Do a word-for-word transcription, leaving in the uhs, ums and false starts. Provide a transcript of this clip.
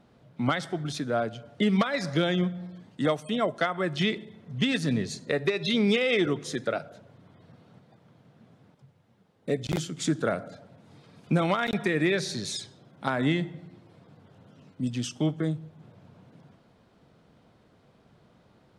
mais publicidade e mais ganho, e ao fim e ao cabo é de business, é de dinheiro que se trata. É disso que se trata. Não há interesses aí, me desculpem,